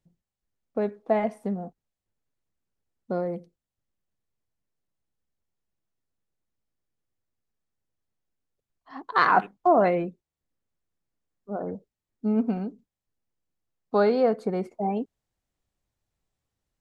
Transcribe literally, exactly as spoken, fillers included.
Foi péssima. Foi. Ah, foi. Foi. Uhum. Foi, eu tirei cem.